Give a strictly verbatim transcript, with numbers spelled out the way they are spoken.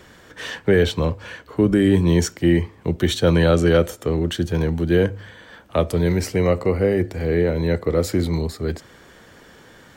Vieš no, chudý, nízky, upišťaný Aziat to určite nebude. A to nemyslím ako hejt, hej, ani ako rasizmus, veď